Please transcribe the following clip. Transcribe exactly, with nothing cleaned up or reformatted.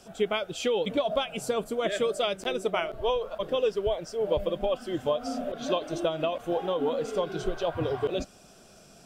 About the short, you got to back yourself to wear yeah. shorts out. Tell us about it. Well, my colours are white and silver for the past two fights. I just like to stand out. Thought, no what, it's time to switch up a little bit. Let's